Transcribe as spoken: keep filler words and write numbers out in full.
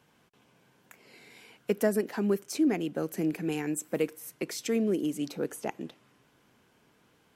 It doesn't come with too many built-in commands, but it's extremely easy to extend.